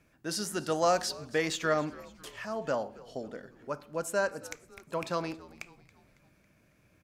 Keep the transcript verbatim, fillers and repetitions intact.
This is the deluxe bass drum cowbell holder. What, what's that? It's, don't tell me.